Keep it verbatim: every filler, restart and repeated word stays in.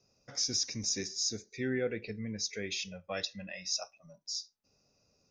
The praxis consists of periodic administration of vitamin A supplements.